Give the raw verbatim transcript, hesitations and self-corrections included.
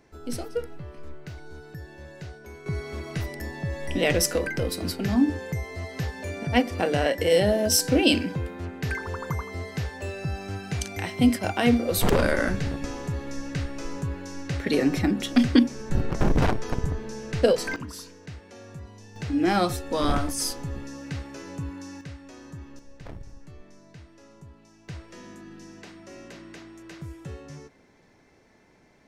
You sounds so... Yeah, just go with those ones for now. My color is green. I think her eyebrows were pretty unkempt. Those ones. The mouth was...